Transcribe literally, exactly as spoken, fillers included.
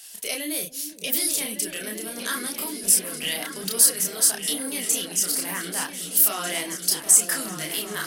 Eller nej, vi kan inte gjorde det, men det var någon annan kompis som gjorde det. Och då så liksom, de sa ingenting som skulle hända förrän typ sekunder innan.